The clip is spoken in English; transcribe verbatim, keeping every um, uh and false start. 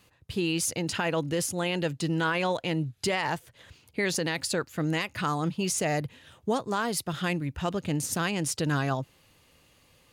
piece entitled "This Land of Denial and Death." Here's an excerpt from that column. He said, "What lies behind Republican science denial?